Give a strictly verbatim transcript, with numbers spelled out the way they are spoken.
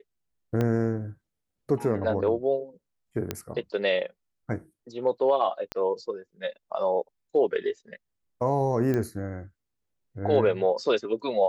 えー、どちらのなんで、お方に盆、家ですえか？っとね、はい。地元は、えっと、そうですね。あの、神戸ですね。ああ、いいですね。えー、神戸も、そうです。僕も